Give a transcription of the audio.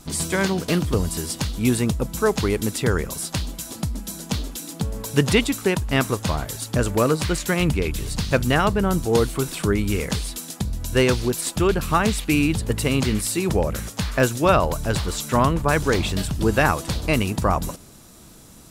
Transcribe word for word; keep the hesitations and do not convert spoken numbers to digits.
external influences using appropriate materials. The Digiclip amplifiers, as well as the strain gauges, have now been on board for three years. They have withstood high speeds attained in seawater, as well as the strong vibrations without any problem.